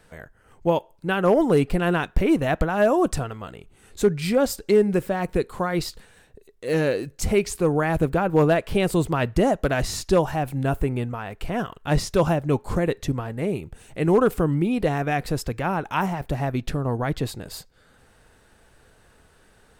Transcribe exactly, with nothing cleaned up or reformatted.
Well, not only can I not pay that, but I owe a ton of money. So just in the fact that Christ uh, takes the wrath of God, well, that cancels my debt, but I still have nothing in my account. I still have no credit to my name. In order for me to have access to God, I have to have eternal righteousness.